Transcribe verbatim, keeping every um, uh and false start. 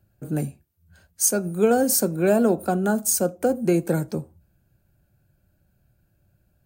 नाही, सगळं सगळ्या लोकांना सतत देत राहतो.